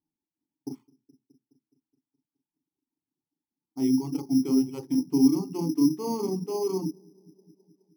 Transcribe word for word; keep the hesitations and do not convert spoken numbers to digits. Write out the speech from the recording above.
Hay un contrapunteo detrás que... turun, turun, turun, turun.